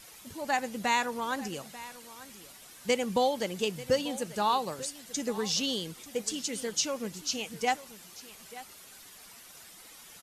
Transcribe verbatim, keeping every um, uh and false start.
pulled out of the Bad Iran deal that emboldened and gave billions of dollars to the regime that teaches their children to chant death